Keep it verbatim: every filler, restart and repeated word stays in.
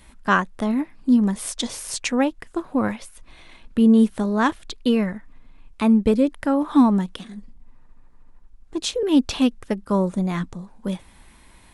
Got there, you must just strike the horse beneath the left ear and bid it go home again. But you may take the golden apple with